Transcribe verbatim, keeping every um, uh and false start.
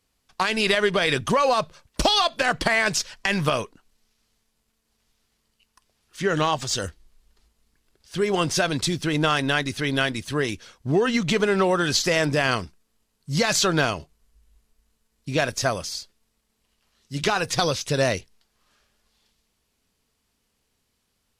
I need everybody to grow up, pull up their pants, and vote. If you're an officer, three one seven, two three nine, nine three nine three, were you given an order to stand down? Yes or no? You got to tell us. You got to tell us today.